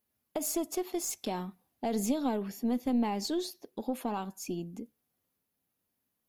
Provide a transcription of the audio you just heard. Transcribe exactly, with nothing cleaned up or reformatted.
Ass-a d tafaska, rziɣ ɣer weltma tameɛzuzt, ɣufreɣ-tt-id.